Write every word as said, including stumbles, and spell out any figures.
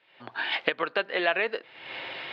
Eh, por tant, la red